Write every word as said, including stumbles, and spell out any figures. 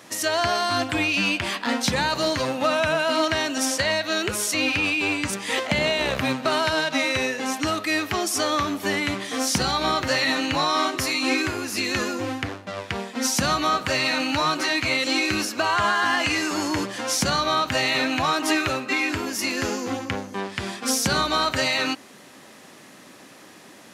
Agree. I travel the world and the seven seas. Everybody's looking for something. Some of them want to use you. Some of them want to get used by you. Some of them want to abuse you. Some of them